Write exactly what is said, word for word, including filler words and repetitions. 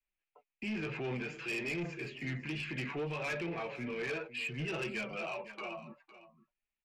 Diese Form des Trainings ist üblich für die Vorbereitung auf neue, schwierigere Aufgaben.